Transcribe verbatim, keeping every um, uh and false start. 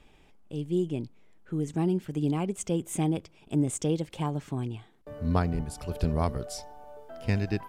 a vegan who is running for the United States Senate in the state of California. My name is Clifton Roberts, candidate